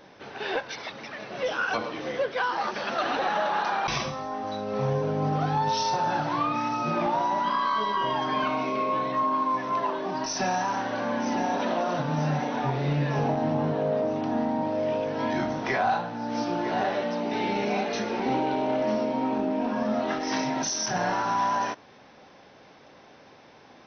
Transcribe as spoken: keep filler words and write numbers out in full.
Ja, fuck you, man. You've got to let me dream inside.